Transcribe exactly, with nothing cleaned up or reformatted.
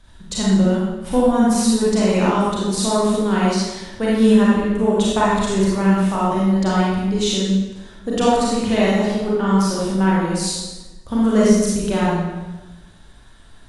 Timber, four months to a day after the sorrowful night when he had been brought back to his grandfather in a dying condition, the doctor declared that he would answer for Marius. Convalescence began.